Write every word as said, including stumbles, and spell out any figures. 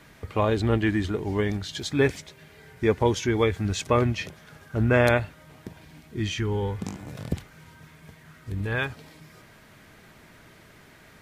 pliers and undo these little rings. Just lift the upholstery away from the sponge, and there is your in there.